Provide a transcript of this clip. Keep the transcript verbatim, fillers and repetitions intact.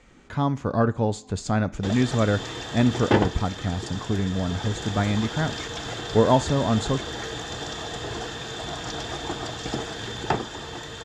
com for articles, to sign up for the newsletter, and for other podcasts, including one hosted by Andy Crouch. We're also on social